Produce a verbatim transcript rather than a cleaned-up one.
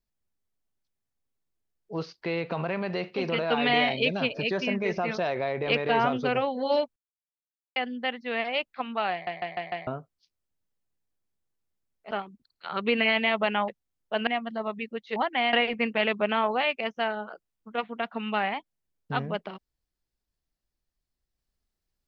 उसके कमरे में देख के ही ठीक है, थोड़े तो मैं आइडिया आएंगे एक ना, एक चीज सिचुएशन के देती हिसाब हूँ। से आएगा आइडिया एक मेरे हिसाब काम से तो। करो, वो के अंदर जो है एक खंबा है। हाँ। ऐसा अभी नया नया बना हो, पंद्रह मतलब अभी कुछ हुआ नया, एक दिन पहले बना होगा एक ऐसा टूटा फूटा खंबा है। अब हम्म। बताओ।